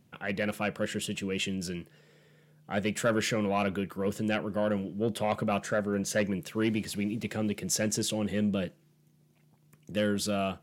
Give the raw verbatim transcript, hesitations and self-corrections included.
identify pressure situations, and I think Trevor's shown a lot of good growth in that regard, and we'll talk about Trevor in segment three because we need to come to consensus on him, but there's uh,